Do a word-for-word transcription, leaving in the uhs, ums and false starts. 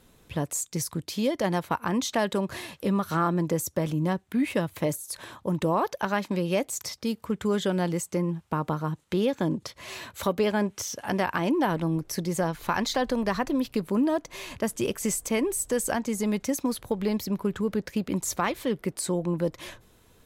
Platz diskutiert, einer Veranstaltung im Rahmen des Berliner Bücherfests. Und dort erreichen wir jetzt die Kulturjournalistin Barbara Behrendt. Frau Behrendt, an der Einladung zu dieser Veranstaltung, da hatte mich gewundert, dass die Existenz des Antisemitismusproblems im Kulturbetrieb in Zweifel gezogen wird.